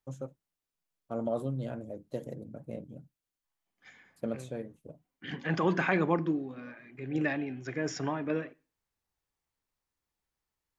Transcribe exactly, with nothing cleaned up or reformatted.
اتناشر على ما أظن يعني هيتاخد المكان يعني زي ما أنت شايف يعني. انت قلت حاجه برضو آه، جميله، يعني إن الذكاء الصناعي بدا